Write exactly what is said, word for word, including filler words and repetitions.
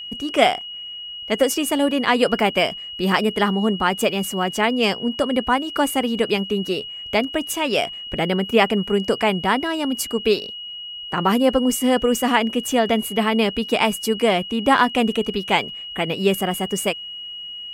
Ketiga, Datuk Seri Salahuddin Ayub berkata pihaknya telah mohon bajet yang sewajarnya untuk mendepani kos sara hidup yang tinggi dan percaya Perdana Menteri akan peruntukkan dana yang mencukupi. Tambahnya, pengusaha perusahaan kecil dan sederhana P K S juga tidak akan diketepikan kerana ia salah satu sektor